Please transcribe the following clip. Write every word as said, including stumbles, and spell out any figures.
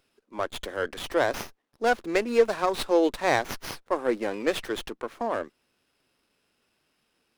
much to her distress, left many of the household tasks for her young mistress to perform.